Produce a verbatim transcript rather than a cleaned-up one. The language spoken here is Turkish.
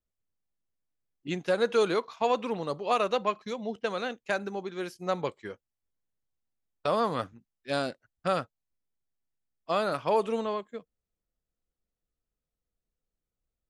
İnternet öyle yok. Hava durumuna bu arada bakıyor. Muhtemelen kendi mobil verisinden bakıyor. Tamam mı? Yani ha aynen hava durumuna bakıyor.